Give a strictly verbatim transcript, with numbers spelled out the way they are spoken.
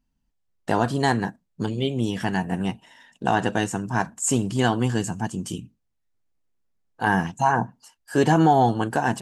แต่ว่าที่นั่นอ่ะมันไม่มีขนาดนั้นไงเราอาจจะไปสัมผัสสิ่งที่เราไม่เคยสัมผัสจริงๆอ่าถ้าคือถ้ามองมันก็อาจจะ